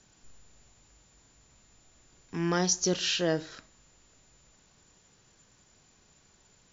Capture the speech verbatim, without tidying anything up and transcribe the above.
мастер шеф